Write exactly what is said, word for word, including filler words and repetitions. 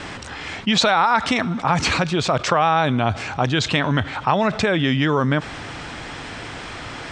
You say, I can't, I, I just, I try and I, I just can't remember. I want to tell you, you remember.